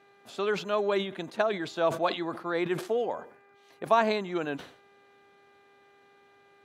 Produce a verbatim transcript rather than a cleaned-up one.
So there's no way you can tell yourself what you were created for. If I hand you an